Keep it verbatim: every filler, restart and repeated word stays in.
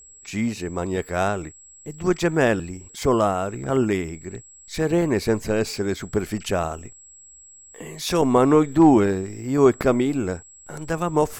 uccise maniacali, e due gemelli solari, allegre, serene senza essere superficiali. Insomma, noi due, io e Camilla, andavamo a